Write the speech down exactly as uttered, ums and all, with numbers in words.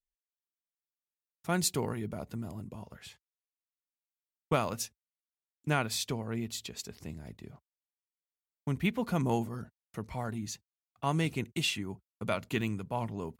Fun story about the Melon Ballers. Well, it's not a story, it's just a thing I do. When people come over for parties, I'll make an issue about getting the bottle opener